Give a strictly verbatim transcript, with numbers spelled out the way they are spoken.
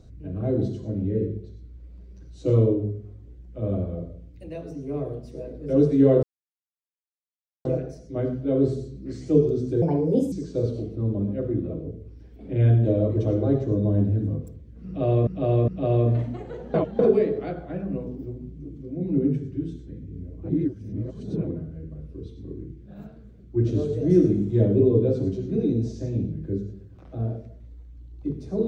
and I was twenty-eight. So, uh, and that was the yards, right? Was that was the yards. My, that was still to this day my least successful film on every level, and uh, which I'd like to remind him of. Uh, uh, uh, now, by the way, I, I don't know, the, the woman who introduced me, you know, I when I made my first movie, which is really, yeah, Little Odessa, which is really insane because uh, it tells